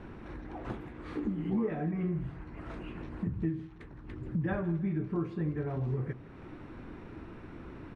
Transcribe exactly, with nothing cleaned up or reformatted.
Yeah, I mean, it, it, that would be the first thing that I would look at.